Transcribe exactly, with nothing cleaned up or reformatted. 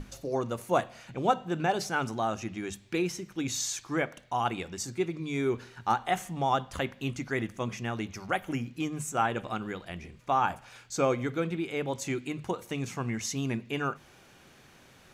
for the foot. And what the Metasounds allows you to do is basically script audio. This is giving you uh, F mod type integrated functionality directly inside of Unreal Engine five. So you're going to be able to input things from your scene and inter